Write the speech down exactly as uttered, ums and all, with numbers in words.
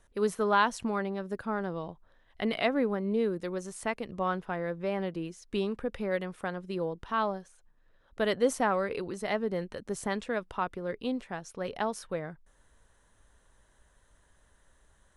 It was the last morning of the carnival, and everyone knew there was a second bonfire of vanities being prepared in front of the old palace. But at this hour it was evident that the center of popular interest lay elsewhere.